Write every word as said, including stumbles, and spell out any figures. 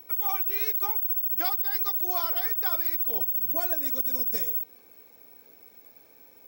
¿Por disco? Yo tengo cuarenta discos. ¿Cuáles discos tiene usted?